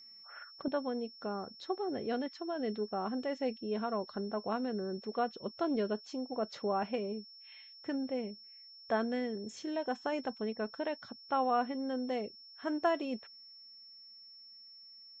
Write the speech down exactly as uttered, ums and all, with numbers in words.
그러다 보니까 초반에, 연애 초반에 누가 한달세기 하러 간다고 하면은 누가, 어떤 여자친구가 좋아해. 근데 나는 신뢰가 쌓이다 보니까 그래, 갔다 와 했는데 한 달이